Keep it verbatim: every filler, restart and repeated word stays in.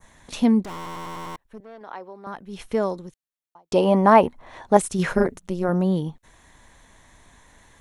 him die, for then I will not be filled with day and night, lest he hurt thee or me.